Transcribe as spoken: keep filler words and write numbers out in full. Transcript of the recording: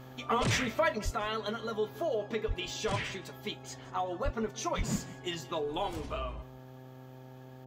Archery fighting style, and at level four pick up these sharpshooter feats. Our weapon of choice is the longbow.